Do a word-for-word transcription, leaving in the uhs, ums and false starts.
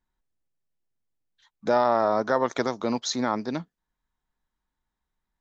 ده جبل كده في جنوب سيناء عندنا.